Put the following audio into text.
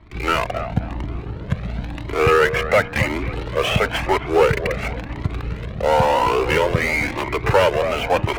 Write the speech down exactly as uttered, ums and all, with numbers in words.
Now, they're expecting a six-foot wave. Uh, the only the problem is what the